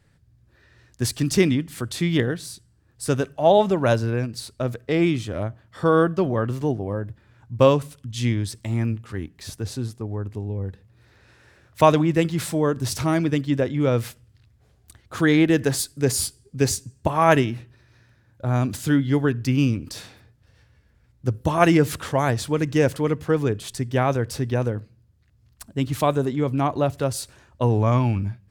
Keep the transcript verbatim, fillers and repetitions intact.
This continued for two years, so that all of the residents of Asia heard the word of the Lord, both Jews and Greeks. This is the word of the Lord. Father, we thank you for this time. We thank you that you have created this, this, this body um, through your redeemed, the body of Christ. What a gift, what a privilege to gather together. Thank you, Father, that you have not left us alone.